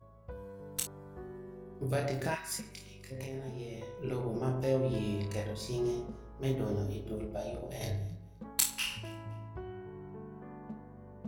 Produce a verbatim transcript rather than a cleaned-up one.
Vatican City kekena ye lobo mapeo ye kerosene medonyo idul bayo ene.